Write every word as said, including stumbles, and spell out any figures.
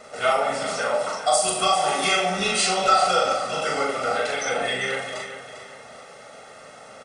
Realul ziceau. A spus, Doamne, eu niciodată nu te voi plăda.